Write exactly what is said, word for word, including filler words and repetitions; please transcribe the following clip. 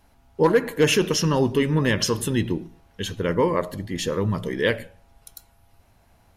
Horrek gaixotasun autoimmuneak sortzen ditu, esaterako artritis erreumatoideak.